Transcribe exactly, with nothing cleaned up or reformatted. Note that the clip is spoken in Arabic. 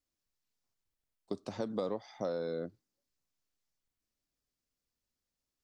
كنت احب اروح آه،